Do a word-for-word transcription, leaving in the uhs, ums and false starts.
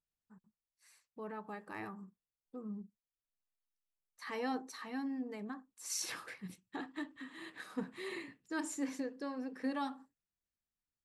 뭐라고 할까요? 좀 자연, 자연의 맛이라고 해야 되나? 좀, 진짜 좀 그런,